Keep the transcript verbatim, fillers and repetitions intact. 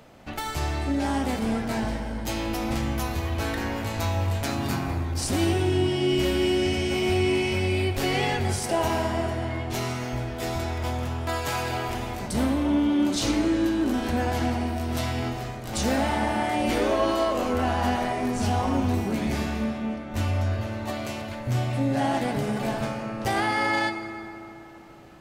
Sleep in the stars. Don't you cry. Dry your eyes on the wind. La da da da.